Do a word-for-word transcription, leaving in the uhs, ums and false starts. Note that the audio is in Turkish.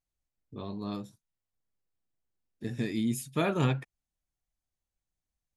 Vallahi iyi, süper de hak.